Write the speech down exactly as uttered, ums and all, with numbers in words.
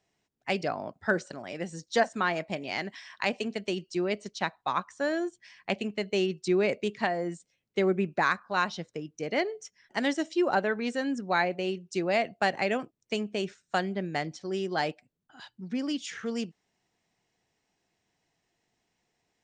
I don't personally. This is just my opinion. I think that they do it to check boxes. I think that they do it because there would be backlash if they didn't. And there's a few other reasons why they do it, but I don't think they fundamentally like really truly